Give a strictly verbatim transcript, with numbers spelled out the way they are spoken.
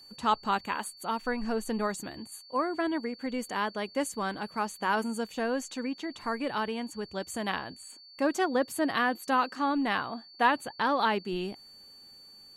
top podcasts offering host endorsements, or run a reproduced ad like this one across thousands of shows to reach your target audience with Libsyn Ads. Go to libsyn ads dot com now. That's L I B